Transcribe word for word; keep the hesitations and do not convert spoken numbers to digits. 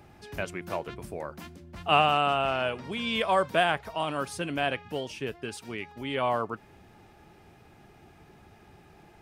as we've called it before. Uh, we are back on our cinematic bullshit this week. We are...